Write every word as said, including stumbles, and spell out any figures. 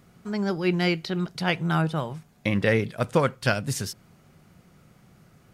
Something that we need to take note of. Indeed. I thought uh, this is